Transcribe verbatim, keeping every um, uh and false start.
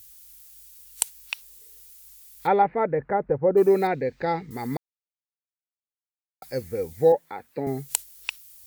Alafa deka teƒe dodo na deka mama eve vɔ atɔ̃.